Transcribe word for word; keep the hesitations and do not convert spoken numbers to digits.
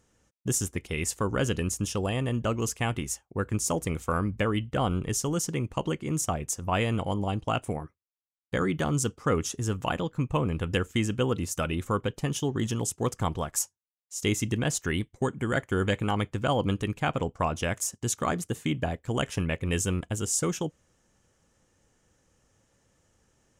This is the case for residents in Chelan and Douglas counties, where consulting firm Berry Dunn is soliciting public insights via an online platform. Berry Dunn's approach is a vital component of their feasibility study for a potential regional sports complex. Stacy Demestri, Port Director of Economic Development and Capital Projects, describes the feedback collection mechanism as a social